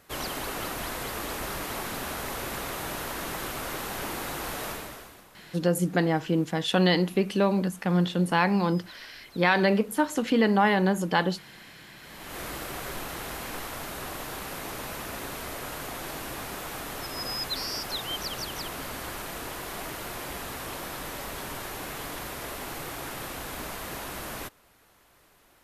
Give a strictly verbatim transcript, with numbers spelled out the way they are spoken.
Also da sieht man ja auf jeden Fall schon eine Entwicklung, das kann man schon sagen. Und ja, und dann gibt es auch so viele neue, ne? So dadurch.